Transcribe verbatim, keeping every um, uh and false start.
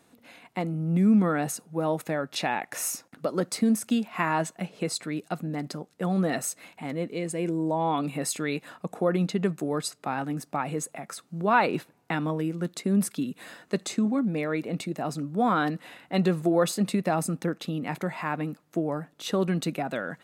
and numerous welfare checks. But Latunsky has a history of mental illness, and it is a long history, according to divorce filings by his ex-wife, Emily Latunsky. The two were married in two thousand one and divorced in two thousand thirteen after having four children together.